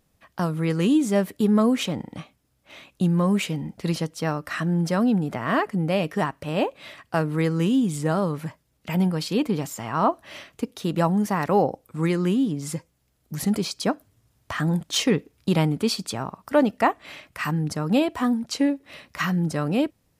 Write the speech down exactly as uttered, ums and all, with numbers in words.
A release of emotion. emotion 들으셨죠? 감정입니다. 근데 그 앞에 a release of 라는 것이 들렸어요. 특히 명사로 release 무슨 뜻이죠? 방출이라는 뜻이죠. 그러니까 감정의 방출, 감정의